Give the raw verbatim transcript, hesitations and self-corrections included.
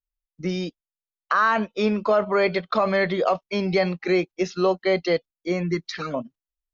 The unincorporated community of Indian Creek is located in the town.